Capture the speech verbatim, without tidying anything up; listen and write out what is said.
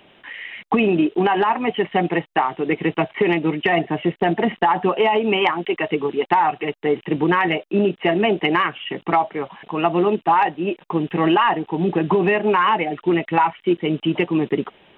Quindi un allarme c'è sempre stato, decretazione d'urgenza c'è sempre stato e ahimè anche categorie target. Il Tribunale inizialmente nasce proprio con la volontà di controllare o comunque governare alcune classi sentite come pericolose.